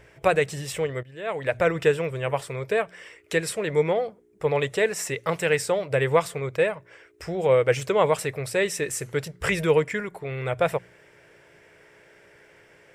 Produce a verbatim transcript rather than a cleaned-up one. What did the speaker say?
pas d'acquisition immobilière, où il n'a pas l'occasion de venir voir son notaire, quels sont les moments pendant lesquels c'est intéressant d'aller voir son notaire pour euh, bah justement avoir ses conseils, cette petite prise de recul qu'on n'a pas forcément.